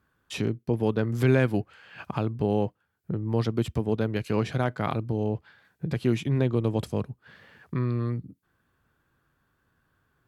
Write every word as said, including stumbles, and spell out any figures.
powodem wylewu, albo może być powodem jakiegoś raka, albo jakiegoś innego nowotworu.